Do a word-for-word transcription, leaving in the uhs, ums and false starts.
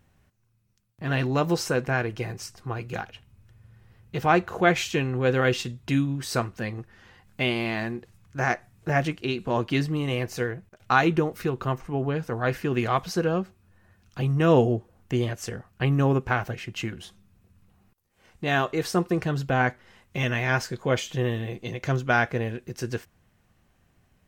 And I level set that against my gut. If I question whether I should do something and that Magic eight Ball gives me an answer I don't feel comfortable with or I feel the opposite of, I know the answer. I know the path I should choose. Now, if something comes back and I ask a question and it, and it comes back and it, it's a def-